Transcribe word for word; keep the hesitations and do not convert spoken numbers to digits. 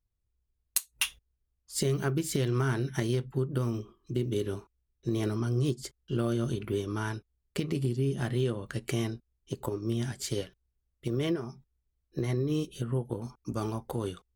Ceng abicel man aye pud dong bibedo nino mangic loyo i dwe man ki digri aryo keken i kom mia acel. Pi meno nen ni iruko bongo koyo.